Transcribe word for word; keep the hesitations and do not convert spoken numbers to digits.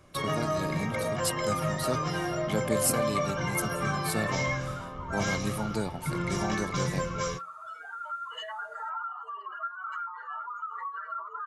trouver un autre type d'influenceurs. J'appelle ça les, les, les influenceurs, euh, voilà, les vendeurs en fait, les vendeurs de rêves.